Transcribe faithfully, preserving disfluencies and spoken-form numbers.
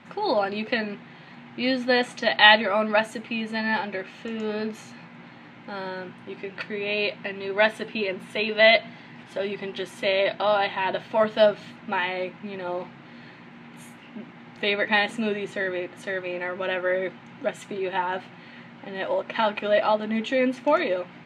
cool, and you can use this to add your own recipes in it under foods. Um, you could create a new recipe and save it, so you can just say, oh, I had a fourth of my, you know, favorite kind of smoothie serving, serving or whatever recipe you have, and it will calculate all the nutrients for you.